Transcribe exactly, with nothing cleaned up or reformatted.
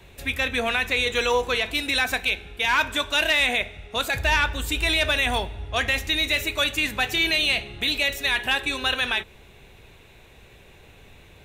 Speaker भी होना चाहिए जो लोगों को यकीन दिला सके कि आप जो कर रहे हैं हो सकता है आप उसी के लिए बने हो और डेस्टिनी जैसी कोई चीज बची ही नहीं है। बिल गेट्स ने अठारह की उम्र में